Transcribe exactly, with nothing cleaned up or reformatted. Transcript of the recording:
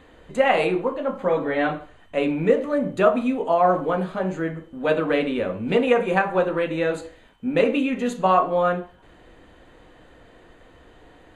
Today, we're going to program a Midland W R one hundred weather radio. Many of you have weather radios. Maybe you just bought one.